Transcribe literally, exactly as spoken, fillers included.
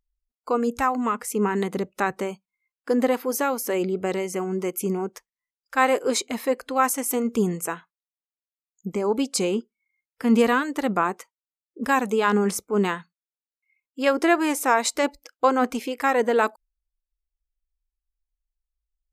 comitau maxima nedreptate când refuzau să elibereze un deținut care își efectuase sentința. De obicei, când era întrebat, gardianul spunea: „Eu trebuie să aștept o notificare de la